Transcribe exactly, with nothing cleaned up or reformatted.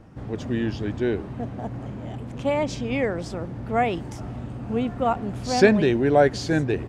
which we usually do. Yeah. Cashiers are great. We've gotten friendly. Cindy, we like Cindy.